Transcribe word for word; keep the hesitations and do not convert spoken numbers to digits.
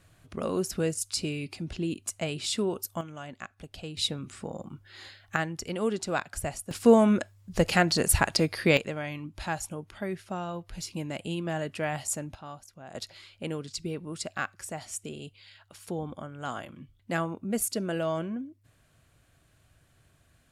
roles was to complete a short online application form. And in order to access the form, the candidates had to create their own personal profile, putting in their email address and password in order to be able to access the form online. Now, Mister Malone